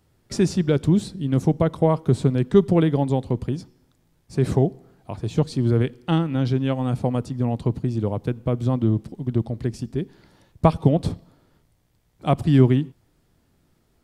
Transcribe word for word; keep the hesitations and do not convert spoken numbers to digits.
accessible à tous. Il ne faut pas croire que ce n'est que pour les grandes entreprises. C'est faux. Alors c'est sûr que si vous avez un ingénieur en informatique dans l'entreprise, il n'aura peut-être pas besoin de, de complexité. Par contre, a priori,